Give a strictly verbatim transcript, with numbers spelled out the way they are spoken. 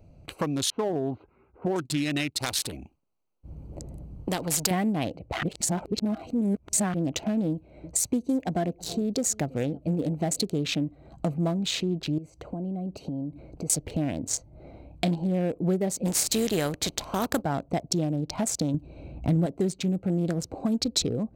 from the souls for D N A testing. That was Dan Knight, an attorney, speaking about a key discovery in the investigation of Meng Shiji's twenty nineteen disappearance. And here with us in studio to talk about that D N A testing and what those juniper needles pointed to